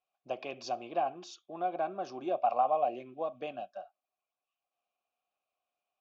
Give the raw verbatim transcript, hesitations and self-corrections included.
D'aquests emigrants, una gran majoria parlava la llengua vèneta.